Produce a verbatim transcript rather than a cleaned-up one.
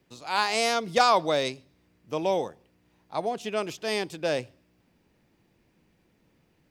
I am Yahweh, the Lord. I want you to understand today